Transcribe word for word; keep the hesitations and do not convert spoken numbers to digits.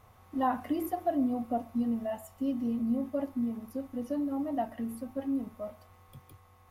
La Christopher Newport University di Newport News prese il nome da Christopher Newport.